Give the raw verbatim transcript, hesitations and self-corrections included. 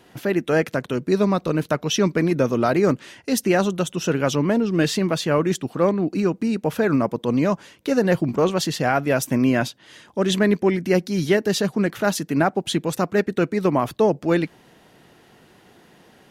φέρει το έκτακτο επίδομα των επτακόσια πενήντα δολαρίων, εστιάζοντας τους εργαζομένους με σύμβαση αορίστου χρόνου οι οποίοι υποφέρουν από τον ιό και δεν έχουν πρόσβαση σε άδεια ασθενείας. Ορισμένοι πολιτιακοί ηγέτες έχουν εκφράσει την άποψη πως θα πρέπει το επίδομα αυτό που έληξε